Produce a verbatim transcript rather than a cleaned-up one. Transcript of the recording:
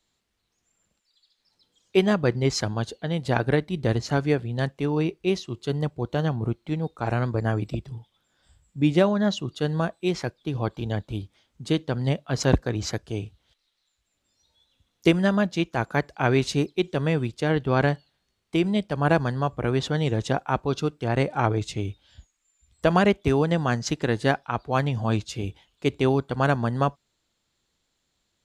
એના બદલે સમજ અને જાગૃતિ દર્શાવ્યા વિના તેઓએ એ સૂચનને પોતાના મૃત્યુનું કારણ બનાવી દીધું. બીજાઓના સૂચનમાં એ શક્તિ હોતી નથી જે તમને અસર કરી શકે. તેમનામાં જે તાકાત આવે છે એ તમે વિચાર દ્વારા તેમને તમારા મનમાં પ્રવેશવાની રજા આપો છો ત્યારે આવે છે. તમારે તેઓને માનસિક રજા આપવાની હોય છે કે તેઓ તમારા મનમાં